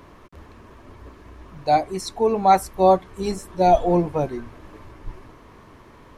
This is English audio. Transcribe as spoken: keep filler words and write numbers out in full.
The school mascot is the Wolverine.